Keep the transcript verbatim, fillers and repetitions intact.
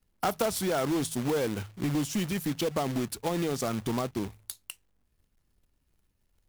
After suya roast well, e go sweet if you chop am with onions and tomato.